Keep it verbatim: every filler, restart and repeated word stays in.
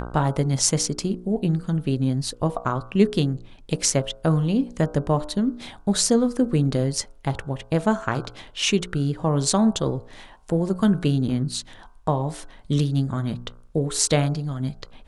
by the necessity or inconvenience of outlooking, except only that the bottom or sill of the windows, at whatever height, should be horizontal for the convenience of leaning on it or standing on it.